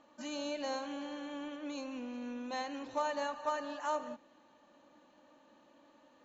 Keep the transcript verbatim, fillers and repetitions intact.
تنزيلا ممن خلق الأرض